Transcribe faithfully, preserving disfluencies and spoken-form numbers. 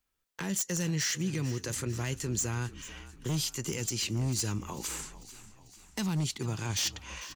Als er seine Schwiegermutter von weitem sah, richtete er sich mühsam auf. Er war nicht überrascht,